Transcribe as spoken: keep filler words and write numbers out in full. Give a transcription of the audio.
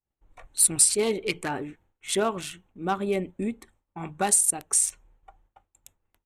Son siège est à George Marienhütte en Basse-Saxe.